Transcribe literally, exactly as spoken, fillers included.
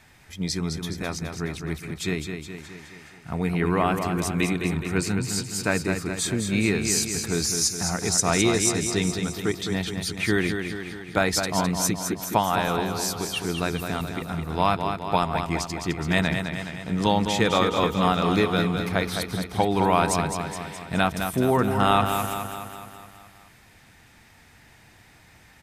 New Zealand in two thousand three as a refugee. And when he arrived, he was immediately imprisoned, stayed there for two years because our S I S had deemed him a threat to national security based on secret files, which were later found to be unreliable by my guest Deborah Manning. In the long shadow of nine eleven, the case was pretty polarising. And after four and a half